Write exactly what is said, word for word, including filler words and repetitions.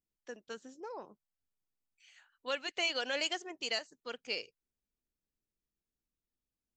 Entonces, no. Vuelvo y te digo, no le digas mentiras porque